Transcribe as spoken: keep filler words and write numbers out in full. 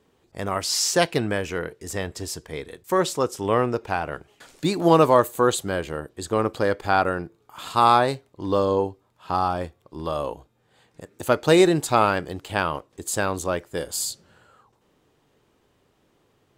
And our second measure is anticipated. First, let's learn the pattern. Beat one of our first measure is going to play a pattern high, low, high, low. If I play it in time and count, it sounds like this.